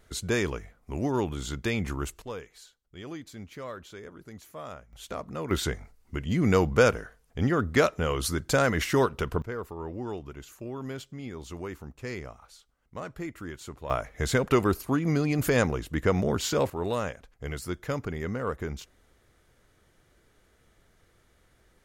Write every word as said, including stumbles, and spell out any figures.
Daily, the world is a dangerous place. The elites in charge say everything's fine. Stop noticing. But you know better. And your gut knows that time is short to prepare for a world that is four missed meals away from chaos. My Patriot Supply has helped over three million families become more self-reliant and is the company Americans